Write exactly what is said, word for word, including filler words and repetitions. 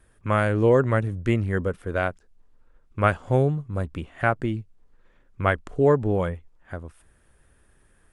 My Lord might have been here but for that. My home might be happy. My poor boy have a